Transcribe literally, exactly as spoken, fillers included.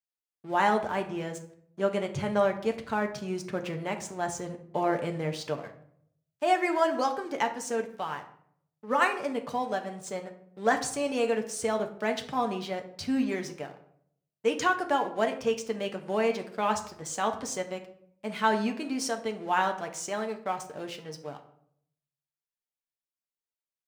wild ideas, you'll get a ten dollar gift card to use towards your next lesson or in their store. Hey everyone, welcome to episode five. Ryan and Nicole Levinson left San Diego to sail to French Polynesia two years ago. They talk about what it takes to make a voyage across to the South Pacific and how you can do something wild like sailing across the ocean as well.